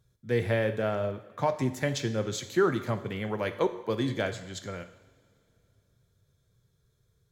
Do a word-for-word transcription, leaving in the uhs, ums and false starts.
they had uh, caught the attention of a security company and were like, oh, well, these guys are just going to